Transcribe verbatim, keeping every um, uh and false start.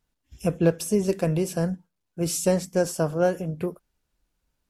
Epilepsy is a condition which sends the sufferer into